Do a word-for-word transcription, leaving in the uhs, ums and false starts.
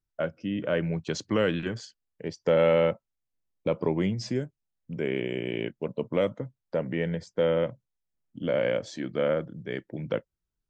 Aquí hay muchas playas. Está la provincia de Puerto Plata. También está la ciudad de Punta Cana.